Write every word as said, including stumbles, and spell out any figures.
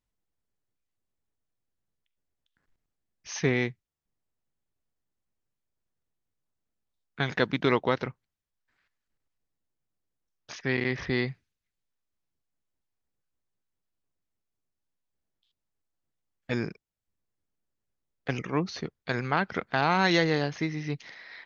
Sí, en el capítulo cuatro. Sí, sí. El, el Rusio, el Macro. Ah, ya, ya, ya, sí, sí, sí.